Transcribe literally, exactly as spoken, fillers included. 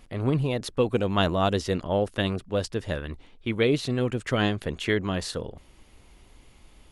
And when he had spoken of my lot as in all things blessed of heaven, he raised a note of triumph and cheered my soul.